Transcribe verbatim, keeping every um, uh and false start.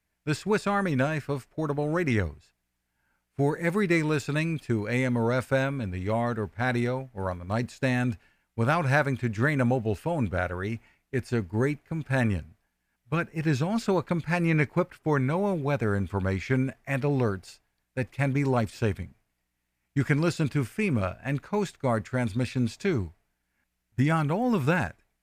the Swiss Army knife of portable radios. For everyday listening to A M or F M in the yard or patio or on the nightstand without having to drain a mobile phone battery, it's a great companion. But it is also a companion equipped for NOAA weather information and alerts that can be life-saving. You can listen to FEMA and Coast Guard transmissions too. Beyond all of that,